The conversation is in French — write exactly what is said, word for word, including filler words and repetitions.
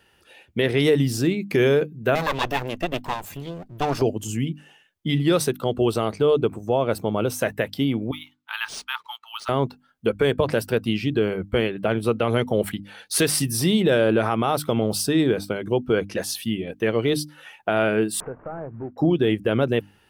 Mais réaliser que dans la modernité des conflits d'aujourd'hui, il y a cette composante-là de pouvoir à ce moment-là s'attaquer, oui, à la cybercomposante de peu importe la stratégie de, dans, dans un conflit. Ceci dit, le, le Hamas, comme on sait, c'est un groupe classifié terroriste, euh, se sert beaucoup de, évidemment de